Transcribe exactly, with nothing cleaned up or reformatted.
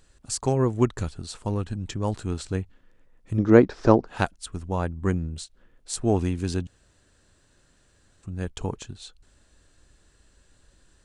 A score of woodcutters followed him tumultuously, in great felt hats with wide brims, swarthy visaged from their torches.